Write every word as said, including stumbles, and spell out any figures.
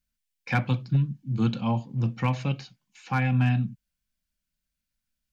Capleton wird auch The Prophet, Fireman